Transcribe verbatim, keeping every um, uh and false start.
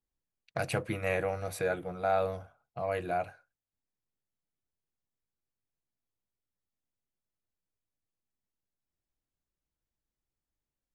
A Chapinero, no sé, a algún lado, a bailar.